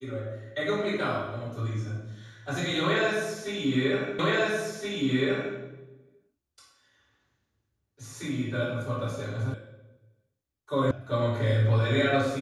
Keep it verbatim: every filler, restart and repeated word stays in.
sirve. Es complicado, como tú dices. Así que yo voy a decir, voy a decir, sí, teletransportación. Como que poder ir a los